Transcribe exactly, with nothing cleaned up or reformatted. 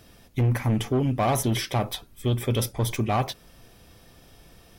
Im Kanton Basel-Stadt wird für das Postulat